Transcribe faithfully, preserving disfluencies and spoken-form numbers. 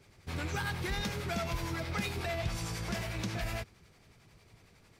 Rock and roll, bring back, bring back.